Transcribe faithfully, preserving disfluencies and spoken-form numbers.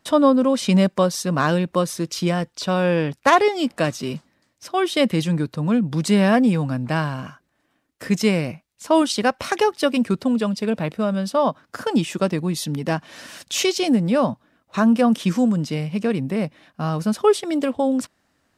천 원으로 시내버스, 마을버스, 지하철, 따릉이까지 서울시의 대중교통을 무제한 이용한다. 그제 서울시가 파격적인 교통정책을 발표하면서 큰 이슈가 되고 있습니다. 취지는요, 환경 기후 문제 해결인데 아, 우선 서울 시민들 호응